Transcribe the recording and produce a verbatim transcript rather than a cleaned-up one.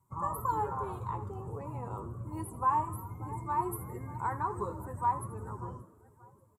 That's okay. I can't with him. His vice, his vice is our notebooks. His vice is a notebook.